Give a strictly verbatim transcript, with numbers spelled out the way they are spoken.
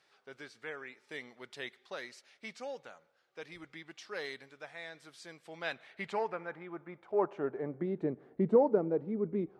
that this very thing would take place. He told them that he would be betrayed into the hands of sinful men. He told them that he would be tortured and beaten. He told them that he would be